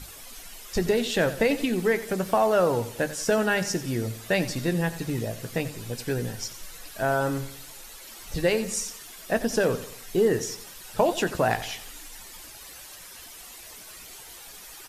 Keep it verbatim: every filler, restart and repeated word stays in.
Today's show. Thank you, Rick, for the follow. That's so nice of you. Thanks. You didn't have to do that, but thank you. That's really nice. Um, today's episode is Culture Clash.